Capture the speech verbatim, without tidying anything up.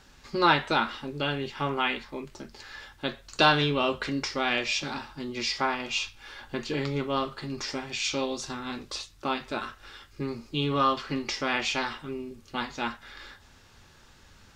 Like that, and then you can like something. A Danny Welkin treasure, and your trash. A Danny Welkin treasures, and like that. You Welkin treasure, and like that.